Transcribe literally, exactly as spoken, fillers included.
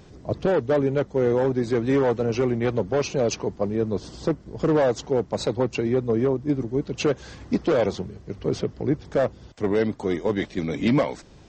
A to da li neko je ovdje izjavljivao da ne želi ni jedno bošnjačko, pa ni jedno hrvatsko, pa sad hoće i jedno i drugo i treće, i to ja razumijem, jer to je sve politika. Problemi koji objektivno imao